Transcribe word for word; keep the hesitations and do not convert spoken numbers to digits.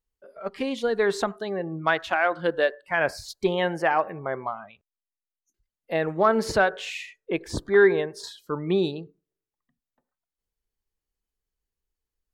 occasionally there's something in my childhood that kind of stands out in my mind. And one such experience for me